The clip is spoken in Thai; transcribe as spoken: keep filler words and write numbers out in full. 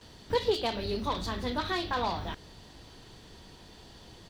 ก็ที่แกมายืมของฉันฉันก็ให้ตลอดอะ